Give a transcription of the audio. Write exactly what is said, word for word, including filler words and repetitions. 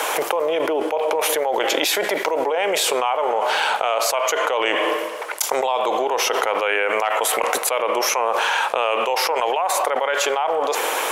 To nije bilo u potpunosti moguće. I svi ti problemi su naravno sačekali mladog Uroša kada je nakon smrti cara Dušana došao na vlast. Treba reći naravno da